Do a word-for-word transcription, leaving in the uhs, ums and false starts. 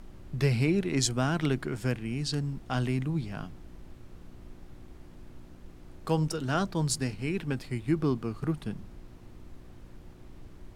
De Heer is waarlijk verrezen, alleluia. Komt, laat ons de Heer met gejubel begroeten.